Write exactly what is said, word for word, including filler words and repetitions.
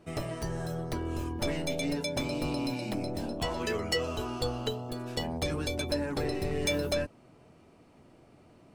When you give me all your love and do it the very best.